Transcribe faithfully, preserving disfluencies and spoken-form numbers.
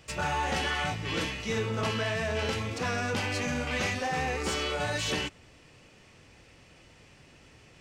Would give no man time to relax.